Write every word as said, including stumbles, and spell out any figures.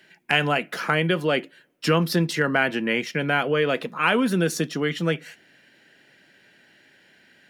and like kind of like jumps into your imagination in that way. Like if I was in this situation, like